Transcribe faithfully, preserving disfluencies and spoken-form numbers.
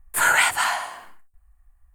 Forever.